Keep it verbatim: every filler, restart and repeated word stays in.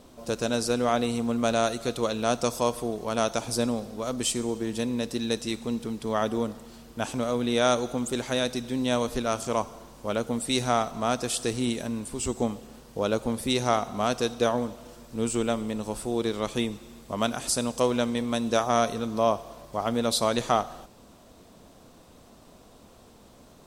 تتنزل عليهم الملائكة ألا تخافوا ولا تحزنوا وأبشروا بالجنة التي كنتم توعدون نحن أولياؤكم في الحياة الدنيا وفي الآخرة ولكم فيها ما تشتهي أنفسكم ولكم فيها ما تدعون نزلا من غفور رحيم ومن أحسن قولا ممن دعا إلى الله وعمل صالحا